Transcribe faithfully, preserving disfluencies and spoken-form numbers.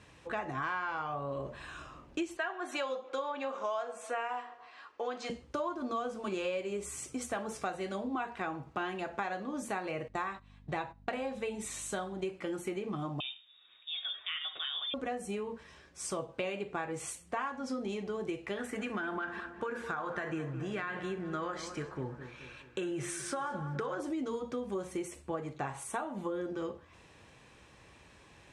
o canal. Estamos em outono rosa, onde todas nós mulheres estamos fazendo uma campanha para nos alertar da prevenção de câncer de mama. O Brasil só perde para os Estados Unidos de câncer de mama por falta de diagnóstico. Em só dois minutos vocês podem estar salvando